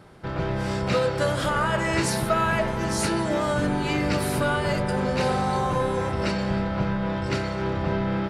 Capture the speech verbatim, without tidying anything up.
But the hardest fight is the one you fight alone.